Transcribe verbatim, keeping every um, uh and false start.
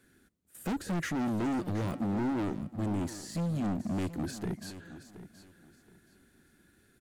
Folks actually learn a lot more when they see you make mistakes.